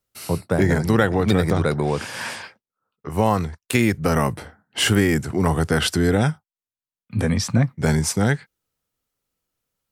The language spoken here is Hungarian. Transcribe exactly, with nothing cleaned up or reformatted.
Ott benne. Igen, durák volt. Mindenki durákban volt. Van két darab svéd unokatestvére. Dennisnek. Dennisnek.